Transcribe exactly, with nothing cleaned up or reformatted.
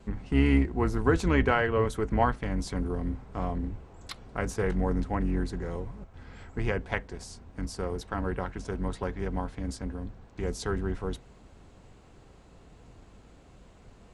He was originally diagnosed with Marfan syndrome, um, I'd say more than twenty years ago. But he had pectus, and so his primary doctor said most likely he had Marfan syndrome. He had surgery for his